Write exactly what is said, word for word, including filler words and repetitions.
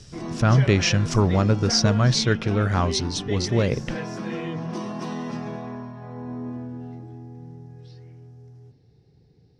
The foundation for one of the semicircular houses was laid.